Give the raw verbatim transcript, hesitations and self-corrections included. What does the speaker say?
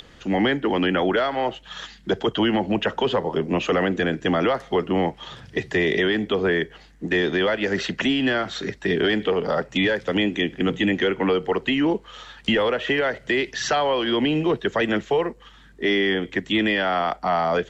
su momento cuando inauguramos. Después tuvimos muchas cosas, porque no solamente en el tema del básquetbol, tuvimos este, eventos de, de, de varias disciplinas, este, eventos, actividades también que, que no tienen que ver con lo deportivo, y ahora llega este sábado y domingo, este Final Four, eh, que tiene a, a